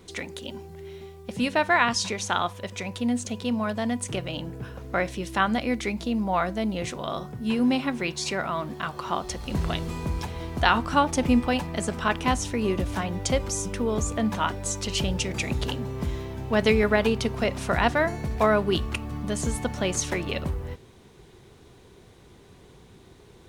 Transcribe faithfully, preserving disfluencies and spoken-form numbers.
drinking. If you've ever asked yourself if drinking is taking more than it's giving, or if you've found that you're drinking more than usual, you may have reached your own alcohol tipping point. The Alcohol Tipping Point is a podcast for you to find tips, tools, and thoughts to change your drinking. Whether you're ready to quit forever or a week, this is the place for you.